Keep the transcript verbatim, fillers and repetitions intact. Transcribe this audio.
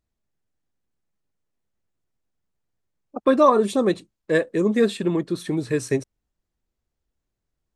Ah, foi da hora, justamente. É, eu não tenho assistido muitos filmes recentes